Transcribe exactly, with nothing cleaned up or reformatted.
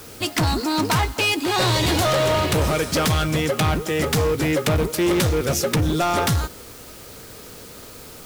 कहाँ बाटे ध्यान हो तोहर जवानी बाटे गोरी बर्फी और रसगुल्ला